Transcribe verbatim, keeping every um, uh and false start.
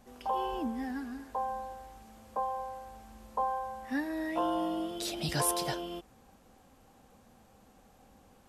君が好きだ。